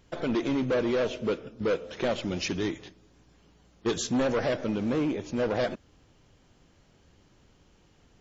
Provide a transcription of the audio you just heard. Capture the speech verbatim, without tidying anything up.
happened to anybody else but, but Councilman Shadid. It's never happened to me. It's never happened